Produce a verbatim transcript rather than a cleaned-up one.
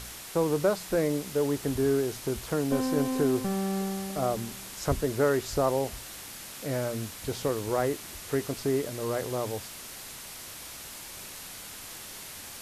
So the best thing that we can do is to turn this into um, something very subtle and just sort of right frequency and the right levels.